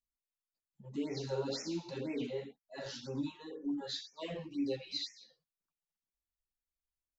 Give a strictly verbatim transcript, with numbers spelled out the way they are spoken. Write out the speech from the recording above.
Des de la Ciutadella es domina una esplèndida vista.